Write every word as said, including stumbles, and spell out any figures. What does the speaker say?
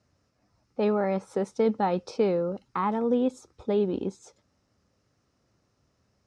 They were assisted by two Adelise Pleiades.